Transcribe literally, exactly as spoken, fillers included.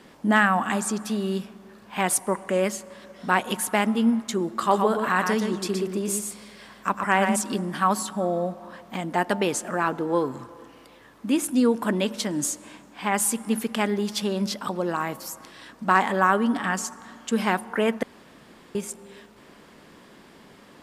Now I C T has progressed by expanding to cover, cover other utilities, appliances in household and database around the world. These new connections has significantly changed our lives by allowing us to have greater